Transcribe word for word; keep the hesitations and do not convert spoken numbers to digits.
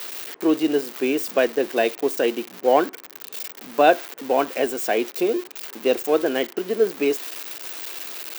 Nitrogen is based by the glycosidic bond, but bond as a side chain. Therefore, the nitrogen is based